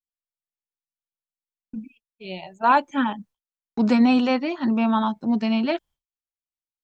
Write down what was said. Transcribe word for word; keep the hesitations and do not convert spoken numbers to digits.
Tabii ki. Zaten bu deneyleri hani benim anlattığım bu deneyleri